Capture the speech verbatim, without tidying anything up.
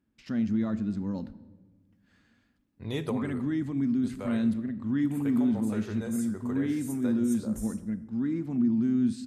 strange we are to this world. Né dans we're going to grieve when we lose friends. We're going to grieve when we lose relationships. We're going to grieve when we lose importance. We're going to grieve when we lose